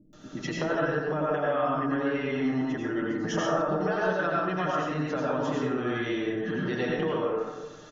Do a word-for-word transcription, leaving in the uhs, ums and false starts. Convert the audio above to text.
Citarea de partea primăriei municipiului Timișoara urmează ca în prima ședință a Consiliului Director